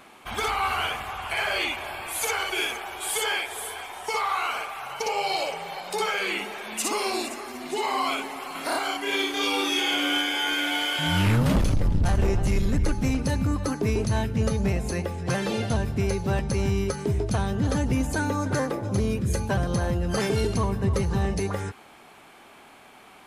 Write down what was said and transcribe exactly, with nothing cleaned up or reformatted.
nine, eight, seven, six, five, four, three, two, one. Happy New Year! अरे जिल कुटी डगू कुटी हाटी में से गली बाटी बाटी तांग हडी साउंड मिक्स तालांग में फोटो जिहाडी